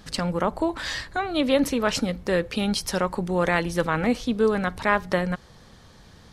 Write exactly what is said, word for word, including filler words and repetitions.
w ciągu roku. No mniej więcej właśnie pięć co roku było realizowanych i były naprawdę